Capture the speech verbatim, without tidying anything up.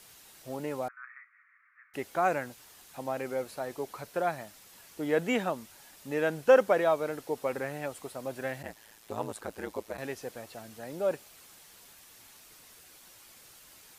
होने वाला है, के कारण हमारे व्यवसाय को खतरा है। तो यदि हम निरंतर पर्यावरण को पढ़ रहे हैं, उसको समझ रहे हैं, तो हम उस खतरे को पहले से पहचान जाएंगे और